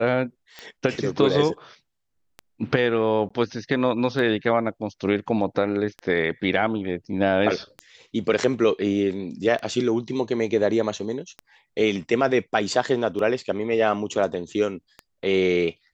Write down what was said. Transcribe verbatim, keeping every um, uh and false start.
Está, está Qué locura eso. chistoso, pero pues es que no, no se dedicaban a construir como tal este pirámides ni nada de Claro. eso. Y por ejemplo, eh, ya así lo último que me quedaría más o menos, el tema de paisajes naturales, que a mí me llama mucho la atención, eh,